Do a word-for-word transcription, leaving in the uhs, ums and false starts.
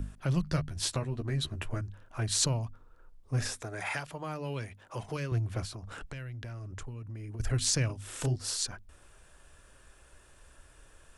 I looked up in startled amazement when I saw, less than a half a mile away, a whaling vessel bearing down toward me with her sail full set.